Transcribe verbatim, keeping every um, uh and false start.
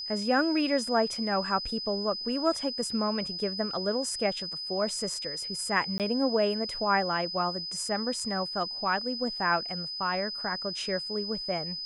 As young readers like to know how people look, we will take this moment to give them a little sketch of the four sisters who sat knitting away in the twilight while the December snow fell quietly without and the fire crackled cheerfully within.